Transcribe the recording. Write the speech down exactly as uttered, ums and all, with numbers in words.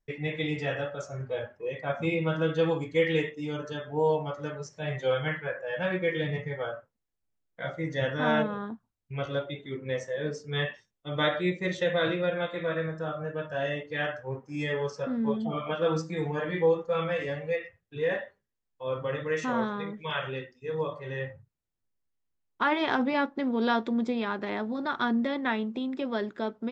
देखने के लिए ज्यादा पसंद करते हैं काफी, मतलब जब वो विकेट लेती है और जब वो मतलब उसका एंजॉयमेंट रहता है ना विकेट लेने के बाद, काफी ज्यादा हाँ। मतलब की क्यूटनेस है उसमें। और बाकी फिर शेफाली वर्मा के बारे में तो आपने बताया क्या धोती है वो सब कुछ, हम्म। और मतलब उसकी उम्र भी बहुत कम है, यंग है प्लेयर, और बड़े बड़े शॉट्स भी हाँ। मार लेती है वो अकेले। अरे अभी आपने बोला तो मुझे याद आया, वो ना अंडर नाइनटीन के वर्ल्ड कप में